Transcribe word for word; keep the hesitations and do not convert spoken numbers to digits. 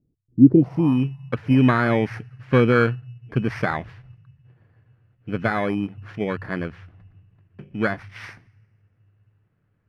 you can see a few miles further to the south, the valley floor kind of rests